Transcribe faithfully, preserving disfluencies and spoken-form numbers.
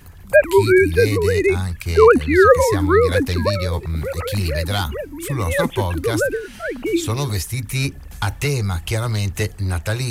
chi vede anche, visto che siamo in diretta in video, e chi li vedrà sul nostro podcast, sono vestiti a tema chiaramente natalizio.